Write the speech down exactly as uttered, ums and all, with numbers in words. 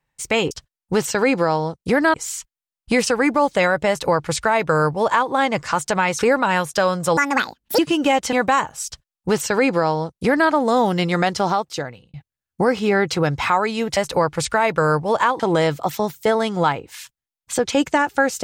Space. With Cerebral, you're not. Your Cerebral therapist or prescriber will outline a customized clear milestones along the way so you can get to your best. With Cerebral, you're not alone in your mental health journey. We're here to empower you. Test or prescriber will out to live a fulfilling life. So take that first step.